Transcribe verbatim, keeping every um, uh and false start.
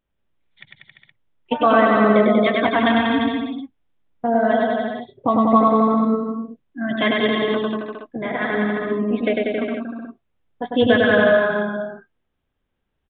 Kalau yang udah banyak akan pom-pom cari kendaraan listrik itu pasti bakal